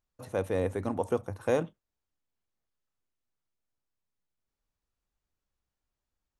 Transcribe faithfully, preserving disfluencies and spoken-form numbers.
في, في, في جنوب افريقيا، تخيل.